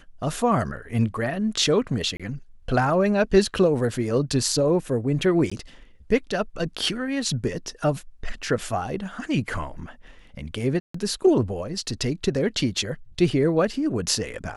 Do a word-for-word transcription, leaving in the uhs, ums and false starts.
A farmer in Grand Chote, Michigan, plowing up his clover field to sow for winter wheat, picked up a curious bit of petrified honeycomb and gave it to the schoolboys to take to their teacher to hear what he would say about